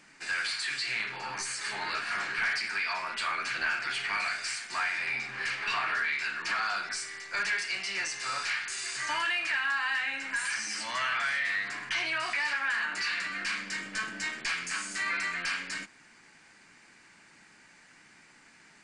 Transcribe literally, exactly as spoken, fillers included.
There's two tables full of practically all of Jonathan Adler's products. Lighting, pottery, and rugs. Oh, there's India's book. Morning, guys. Morning. Can you all gather around?